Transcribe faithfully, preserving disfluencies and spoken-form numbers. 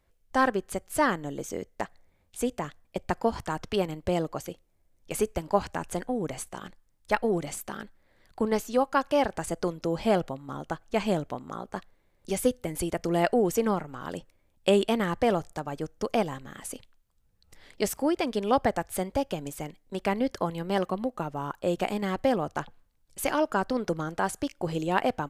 Tarvitset säännöllisyyttä, sitä, että kohtaat pienen pelkosi, ja sitten kohtaat sen uudestaan ja uudestaan, kunnes joka kerta se tuntuu helpommalta ja helpommalta, ja sitten siitä tulee uusi normaali, ei enää pelottava juttu elämääsi. Jos kuitenkin lopetat sen tekemisen, mikä nyt on jo melko mukavaa eikä enää pelota, se alkaa tuntumaan taas pikkuhiljaa epämukavalta.